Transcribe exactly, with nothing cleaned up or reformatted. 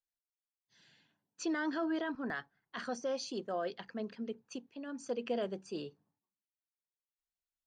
Ti'n anghywir am hwnna, achos es i ddoe ac mae'n cymryd tipyn o amser i gyrraedd y tŷ.